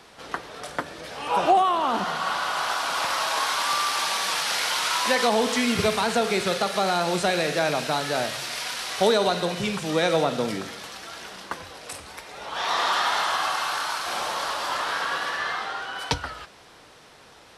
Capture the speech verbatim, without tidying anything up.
哇！一個好專業嘅反手技術得分啊，好犀利真係林丹真係，好有運動天賦嘅一個運動員。